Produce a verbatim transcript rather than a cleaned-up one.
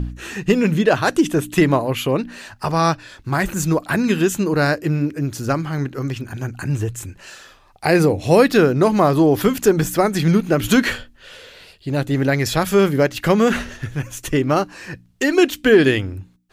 Hin und wieder hatte ich das Thema auch schon, aber meistens nur angerissen oder im, im Zusammenhang mit irgendwelchen anderen Ansätzen. Also heute nochmal so fünfzehn bis zwanzig Minuten am Stück, je nachdem wie lange ich es schaffe, wie weit ich komme, das Thema Imagebuilding.